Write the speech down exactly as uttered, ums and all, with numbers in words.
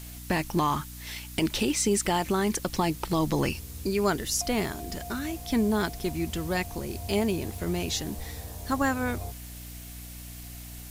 Beck Law. And K C's guidelines apply globally. You understand, I cannot give you directly any information. However,